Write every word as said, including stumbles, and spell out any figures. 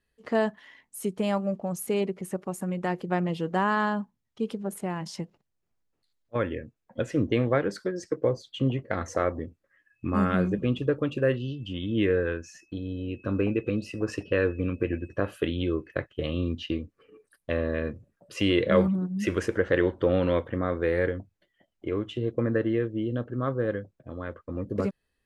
se tem algum conselho que você possa me dar que vai me ajudar. O que que você acha? Olha, assim, tem várias coisas que eu posso te indicar, sabe? Mas Uhum, depende da quantidade de dias e também depende se você quer vir num período que tá frio, que tá quente, se é o, se uhum, você prefere outono ou a primavera. Eu te recomendaria vir na primavera. É uma época muito bacana.